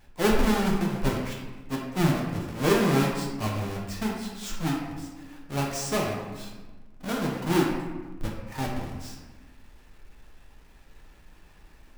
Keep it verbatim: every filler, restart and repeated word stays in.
Opening the complexion, the ink with low notes of an intense sweetness, like sadness, not of grief, but happiness.